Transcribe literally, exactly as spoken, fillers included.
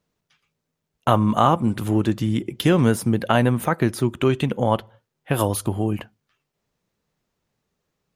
Am Abend wurde die Kirmes mit einem Fackelzug durch den Ort herausgeholt.